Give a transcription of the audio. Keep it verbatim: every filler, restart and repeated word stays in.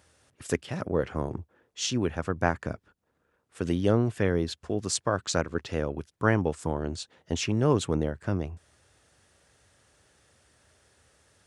If the cat were at home, she would have her backup. For the young fairies pull the sparks out of her tail with bramble thorns, and she knows when they are coming.